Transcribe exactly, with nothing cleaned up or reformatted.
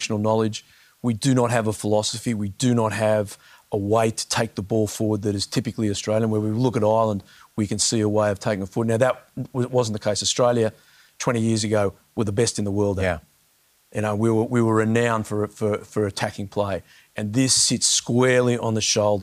knowledge. We do not have a philosophy. We do not have a way to take the ball forward that is typically Australian. Where we look at Ireland, we can see a way of taking it forward. Now, that wasn't the case. Australia, twenty years ago, were the best in the world. Yeah. You know, we were, we were renowned for, for, for attacking play. And this sits squarely on the shoulder